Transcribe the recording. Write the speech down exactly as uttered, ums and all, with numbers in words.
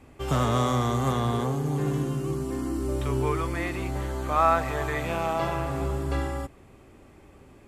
तो बोलो मेरी पायलिया।